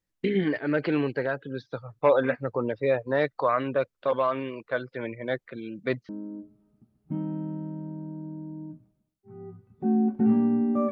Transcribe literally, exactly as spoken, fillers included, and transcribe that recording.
أماكن المنتجعات والاستخفاء اللي إحنا كنا فيها هناك، وعندك طبعا كلت من هناك البيتزا.